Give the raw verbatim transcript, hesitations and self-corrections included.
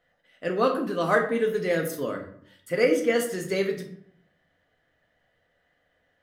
And welcome to the Heartbeat of the Dance Floor. Today's guest is David